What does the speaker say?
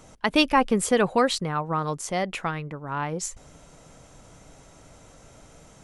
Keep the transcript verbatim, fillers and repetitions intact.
I think I can sit a horse now, Ronald said, trying to rise.